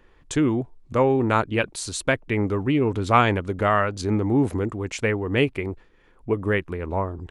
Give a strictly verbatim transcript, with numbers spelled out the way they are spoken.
Two, though not yet suspecting the real design of the guards in the movement which they were making, were greatly alarmed.